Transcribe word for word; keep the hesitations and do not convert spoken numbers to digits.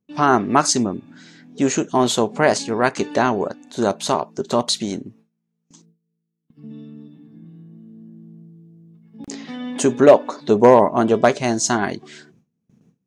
palm maximum, you should also press your racket downward to absorb the topspin. To block the ball on your backhand side,